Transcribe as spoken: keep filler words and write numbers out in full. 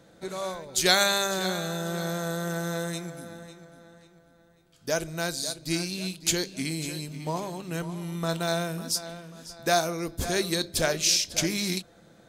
جنگ در نزدیک ایمان من است، در پی تشکیل